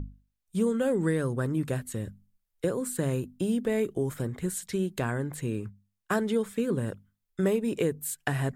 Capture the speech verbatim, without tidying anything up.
You'll know real when you get it. It'll say eBay Authenticity Guarantee, and you'll feel it. Maybe it's a head